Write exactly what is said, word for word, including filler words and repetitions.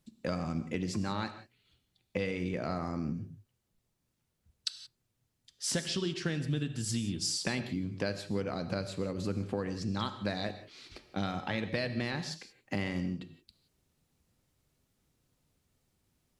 Um, it is not a um, sexually transmitted disease. Thank you. That's what I, that's what I was looking for. It is not that. Uh, I had a bad mask, and